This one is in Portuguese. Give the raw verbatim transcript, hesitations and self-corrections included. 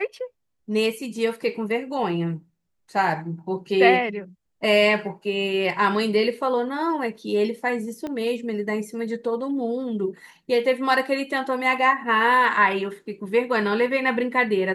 Nesse dia eu fiquei com vergonha, sabe? Porque Sério? é, porque a mãe dele falou: não, é que ele faz isso mesmo, ele dá em cima de todo mundo. E aí teve uma hora que ele tentou me agarrar, aí eu fiquei com vergonha, não levei na brincadeira.